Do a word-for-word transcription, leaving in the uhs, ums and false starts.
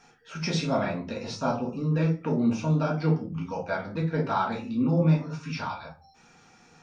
Successivamente è stato indetto un sondaggio pubblico per decretare il nome ufficiale.